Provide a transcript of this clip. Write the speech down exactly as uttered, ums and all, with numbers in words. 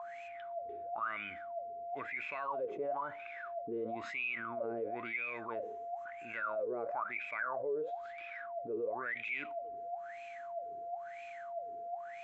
Um, if you follow the channel, then you've seen my video with the Rock Hobby Fire Horse, the little red Jeep.